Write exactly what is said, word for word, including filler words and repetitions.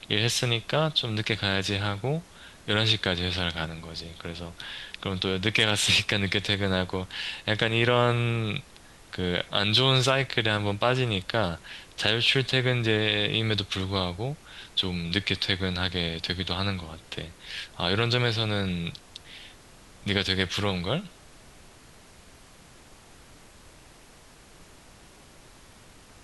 일했으니까 좀 늦게 가야지 하고 열한 시까지 회사를 가는 거지. 그래서 그럼 또 늦게 갔으니까 늦게 퇴근하고 약간 이런 그 안 좋은 사이클에 한번 빠지니까 자율 출퇴근제임에도 불구하고 좀 늦게 퇴근하게 되기도 하는 것 같아. 아, 이런 점에서는 네가 되게 부러운 걸?